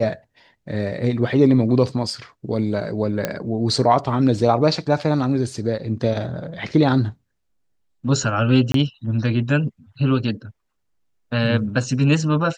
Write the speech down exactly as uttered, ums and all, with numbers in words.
آه، هي الوحيده اللي موجوده في مصر، ولا ولا وسرعتها عامله ازاي؟ العربيه شكلها فعلا عامله زي السباق. انت احكي لي عنها. بص العربية دي جامدة جدا، حلوة جدا. آه مم. بس بالنسبة بقى